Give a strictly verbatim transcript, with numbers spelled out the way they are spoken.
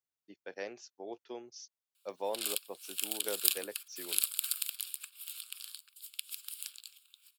differents votums avon la procedura dad elecziun.